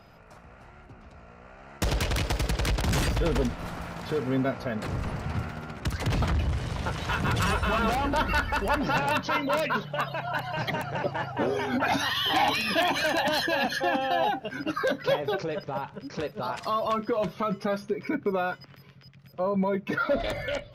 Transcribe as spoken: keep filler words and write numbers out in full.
Two of them. Two of them in that tent. One down. One down. Teamwork. Kev, clip that. Clip that. Oh, I've got a fantastic clip of that. Oh my god.